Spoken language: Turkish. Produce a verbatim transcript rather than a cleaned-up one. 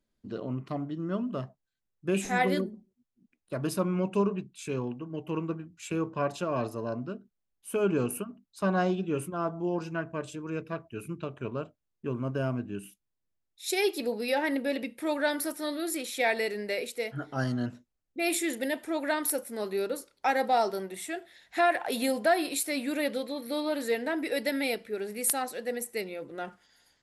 de onu tam bilmiyorum da beş yüz Her dolar yıl ya mesela motoru bir şey oldu. Motorunda bir şey o parça arızalandı. Söylüyorsun. Sanayiye gidiyorsun. Abi bu orijinal parçayı buraya tak diyorsun. Takıyorlar. Yoluna devam ediyorsun. şey gibi bu ya, hani böyle bir program satın alıyoruz ya iş yerlerinde, işte Aynen. beş yüz bine program satın alıyoruz. Araba aldığını düşün. Her yılda işte euro ya da do- dolar üzerinden bir ödeme yapıyoruz. Lisans ödemesi deniyor buna.